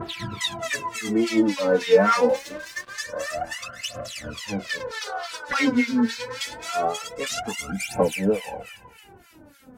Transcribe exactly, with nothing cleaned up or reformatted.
What do you mean by the owl? Uh, I think it's a fighting uh, instrument of war.